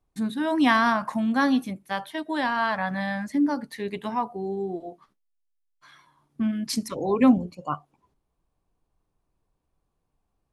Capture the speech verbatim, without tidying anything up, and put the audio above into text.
무슨 소용이야. 건강이 진짜 최고야.'라는 생각이 들기도 하고 음 진짜 어려운 문제다.